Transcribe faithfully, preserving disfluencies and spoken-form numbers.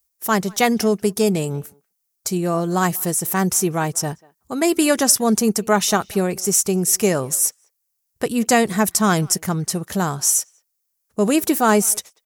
find a gentle beginning to your life as a fantasy writer, or maybe you're just wanting to brush up your existing skills, but you don't have time to come to a class. Well, we've devised